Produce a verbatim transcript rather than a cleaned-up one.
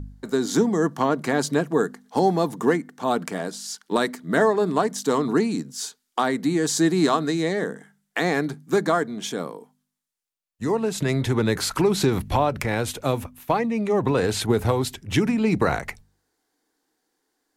The Zoomer Podcast Network, home of great podcasts like Marilyn Lightstone Reads, Idea City on the Air, and The Garden Show. You're listening to an exclusive podcast of Finding Your Bliss with host Judy Librach.